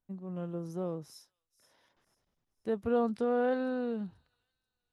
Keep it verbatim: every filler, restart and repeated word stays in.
Ninguno de los dos. De pronto el,